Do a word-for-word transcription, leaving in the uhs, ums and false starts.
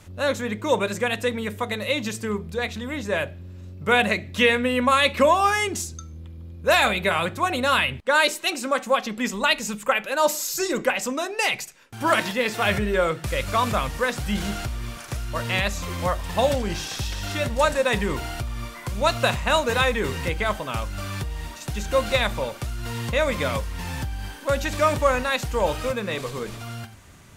That looks really cool, but it's gonna take me a fucking ages to, to actually reach that. But uh, give me my coins! There we go, twenty-nine. Guys, thanks so much for watching. Please like and subscribe, and I'll see you guys on the next Project James five video. Okay, calm down. Press D or S or holy shit, what did I do? What the hell did I do? Okay, careful now. Just, just go careful. Here we go. We're just going for a nice stroll through the neighborhood.